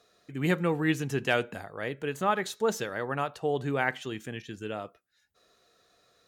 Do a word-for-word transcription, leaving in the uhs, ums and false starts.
We have no reason to doubt that, right? But it's not explicit, right? We're not told who actually finishes it up.